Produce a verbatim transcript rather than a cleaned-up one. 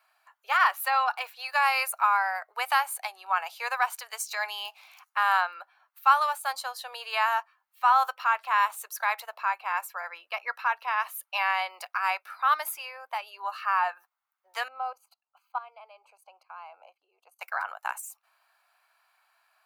Yeah, so if you guys are with us and you want to hear the rest of this journey, um, follow us on social media, follow the podcast, subscribe to the podcast wherever you get your podcasts, and I promise you that you will have the most fun and interesting time if you just stick around with us.